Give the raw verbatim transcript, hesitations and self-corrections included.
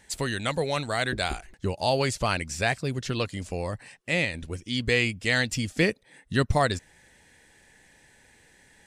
It's for your number one ride or die. You'll always find exactly what you're looking for, and with eBay Guarantee Fit, your part is